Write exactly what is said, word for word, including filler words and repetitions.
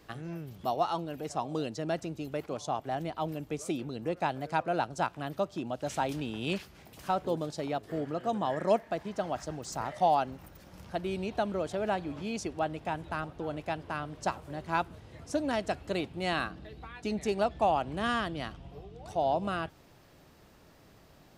บอกว่าเอาเงินไป สองหมื่น ใช่ไหมจริงๆไปตรวจสอบแล้วเนี่ยเอาเงินไป สี่หมื่น ด้วยกันนะครับแล้วหลังจากนั้นก็ขี่มอเตอร์ไซค์หนีเข้าตัวเมืองชัยภูมิแล้วก็เหมารถไปที่จังหวัดสมุทรสาครคดีนี้ตำรวจใช้เวลาอยู่ยี่สิบวันในการตามตัวในการตามจับนะครับซึ่งนายจักริดเนี่ยจริงๆแล้วก่อนหน้าเนี่ยขอมา